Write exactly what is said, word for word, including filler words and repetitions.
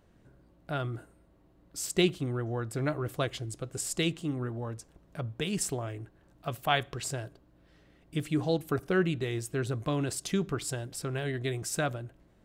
um, staking rewards. They're not reflections, but the staking rewards, a baseline of five percent. If you hold for thirty days, there's a bonus two percent. So now you're getting seven.